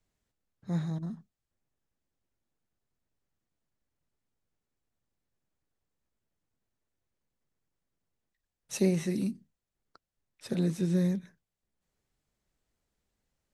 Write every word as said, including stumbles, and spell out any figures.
Ajá. Sí, sí, suele suceder.